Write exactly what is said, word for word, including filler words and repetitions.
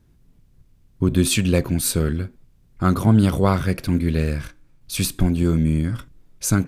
Au-dessus de la console, un grand miroir rectangulaire, suspendu au mur,